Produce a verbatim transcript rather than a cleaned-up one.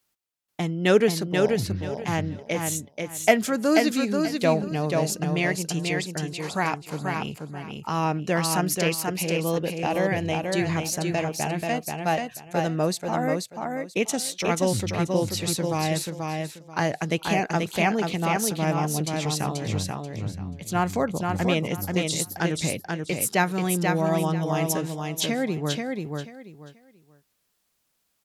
and noticeable, and, noticeable. and it's and it's and for those and of you who those don't you know don't this, know American this, teachers American earn crap for money. For money. Um, there are some um, states some that pay a little bit better, and they do have some better benefits, but for the most part, it's a struggle for people to survive. Survive. They can't. A family cannot survive on one teacher's salary. It's not affordable. I mean, it's I mean, it's underpaid. It's definitely more along the lines of charity work. Charity work.